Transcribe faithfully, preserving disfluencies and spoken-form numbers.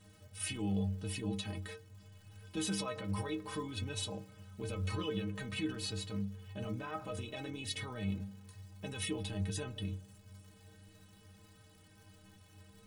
fuel the fuel tank. This is like a great cruise missile with a brilliant computer system and a map of the enemy's terrain, and the fuel tank is empty.